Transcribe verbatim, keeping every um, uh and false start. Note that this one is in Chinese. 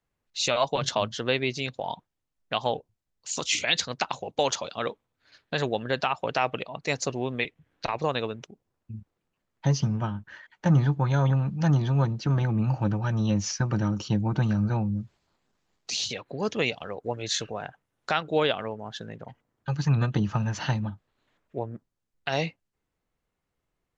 小火炒至微微金黄，然后全程大火爆炒羊肉。但是我们这大火大不了，电磁炉没达不到那个温度。嗯，还行吧。但你如果要用，那你如果你就没有明火的话，你也吃不了铁锅炖羊肉呢。铁锅炖羊肉我没吃过哎，干锅羊肉吗？是那种？那不是你们北方的菜吗？我们，哎，